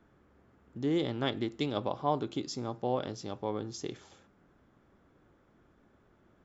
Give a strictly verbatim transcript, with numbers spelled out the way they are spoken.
day and night they think about how to keep Singapore and Singaporeans safe